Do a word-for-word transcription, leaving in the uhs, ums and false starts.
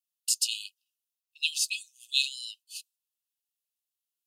T. And there's no real